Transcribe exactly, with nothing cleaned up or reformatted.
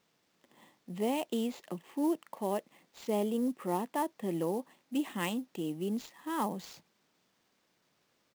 there is a food court selling Prata Telur behind Tavin's house.